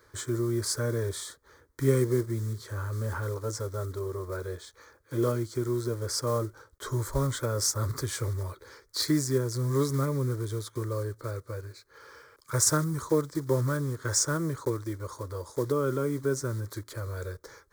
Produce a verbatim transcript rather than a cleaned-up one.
روی سرش، بیای ببینی که همه حلقه زدن دور و برش. الهی که روز وصال طوفان شه از سمت شمال، چیزی از اون روز نمونه به جز گلای پرپرش. قسم میخوردی با منی، قسم میخوردی به خدا، خدا الهی بزنه تو کمرت.